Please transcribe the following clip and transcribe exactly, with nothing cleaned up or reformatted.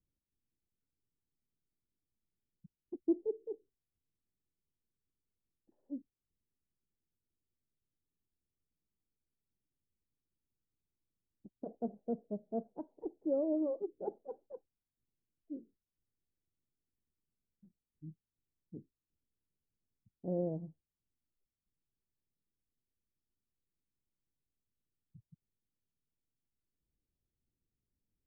Que horror. É,